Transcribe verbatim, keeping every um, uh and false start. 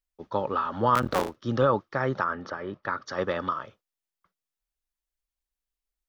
角南灣道見到有雞蛋仔格仔餅賣